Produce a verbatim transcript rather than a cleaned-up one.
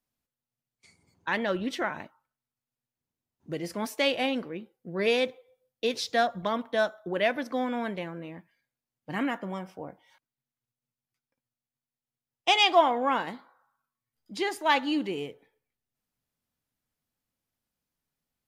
I know you tried. But it's going to stay angry, red, itched up, bumped up, whatever's going on down there. But I'm not the one for it. And they're going to run just like you did.